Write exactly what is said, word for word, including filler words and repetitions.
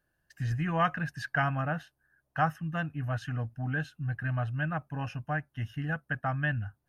Στις δύο άκρες της κάμαρας κάθουνταν οι Βασιλοπούλες με κρεμασμένα πρόσωπα και χείλια πεταμένα.